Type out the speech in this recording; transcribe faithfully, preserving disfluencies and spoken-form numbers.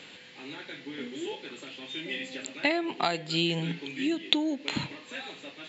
эм один ютуб.